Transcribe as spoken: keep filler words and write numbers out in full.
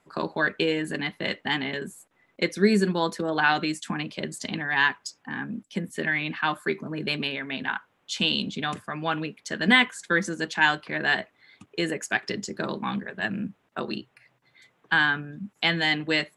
cohort is, and if it then is, it's reasonable to allow these twenty kids to interact, um, considering how frequently they may or may not change, you know, from one week to the next versus a childcare that is expected to go longer than a week. Um, and then with